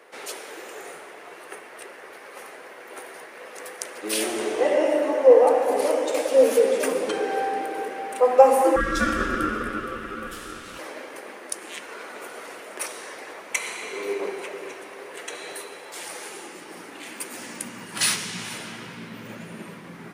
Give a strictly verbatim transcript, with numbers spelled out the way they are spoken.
Bak bastım.